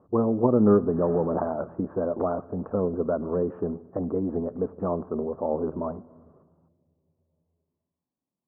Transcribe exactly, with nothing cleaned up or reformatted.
Well, what a nerve the young woman has, he said at last in tones of admiration, and gazing at Miss Johnson with all his might.